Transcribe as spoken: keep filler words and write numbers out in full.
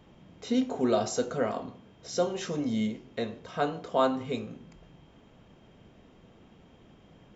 T Kulasekaram, Sng Choon Yee and Tan Thuan Heng.